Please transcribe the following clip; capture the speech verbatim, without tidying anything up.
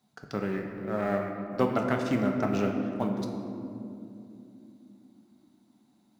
Который, э, доктор Конфина, там же он пос